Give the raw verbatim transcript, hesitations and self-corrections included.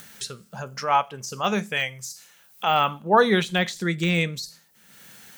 have, have dropped and some other things. Um, Warriors next three games,